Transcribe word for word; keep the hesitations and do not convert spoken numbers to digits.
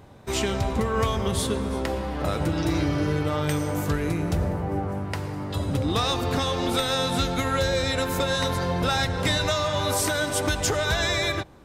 Promises, I believe that I am free. But love comes as a great offense, like an old sense betrayed.